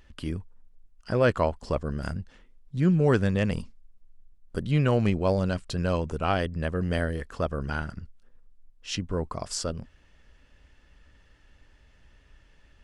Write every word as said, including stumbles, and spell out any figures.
You, I like all clever men, you more than any. But you know me well enough to know that I'd never marry a clever man." She broke off suddenly.